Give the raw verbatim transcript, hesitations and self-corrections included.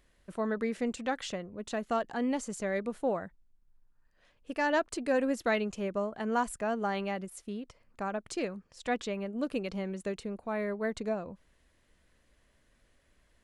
to form a brief introduction, which I thought unnecessary before. He got up to go to his writing table, and Laska, lying at his feet, got up too, stretching and looking at him as though to inquire where to go.